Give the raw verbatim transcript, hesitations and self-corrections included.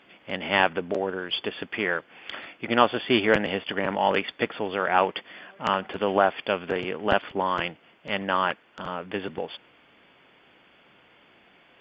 and have the borders disappear. You can also see here in the histogram all these pixels are out uh, to the left of the left line and not uh, visible.